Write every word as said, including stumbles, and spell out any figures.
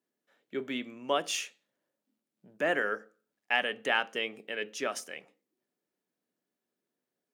You'll be much better at adapting and adjusting.